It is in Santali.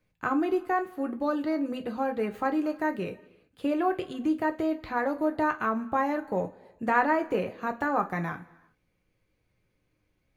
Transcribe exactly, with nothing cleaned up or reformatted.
ᱟᱢᱮᱨᱤᱠᱟᱱ ᱯᱷᱩᱴᱵᱚᱞ ᱨᱮᱱ ᱢᱤᱫᱦᱚᱲ ᱨᱮᱯᱷᱟᱨᱤ ᱞᱮᱠᱟᱜᱮ, ᱠᱷᱮᱞᱚᱸᱰ ᱤᱫᱤᱠᱟᱛᱮ ᱴᱷᱟᱲᱚᱜᱚᱴᱟ ᱟᱢᱯᱟᱭᱟᱨ ᱠᱚ ᱫᱟᱨᱟᱭ ᱛᱮ ᱦᱟᱛᱟᱣ ᱟᱠᱟᱱᱟ ᱾